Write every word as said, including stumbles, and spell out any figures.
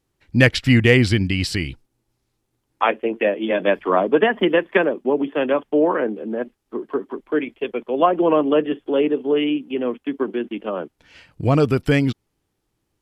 next few days in D C. I think that, yeah, that's right. But that's that's kind of what we signed up for, and, and that's pr- pr- pretty typical. A lot going on legislatively, you know, super busy time. One of the things